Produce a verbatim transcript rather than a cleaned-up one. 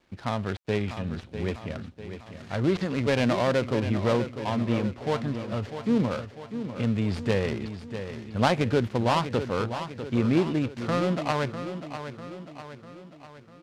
conversations with him. I recently read an article he wrote on the importance of humor in these days. And like a good philosopher, he immediately turned our attention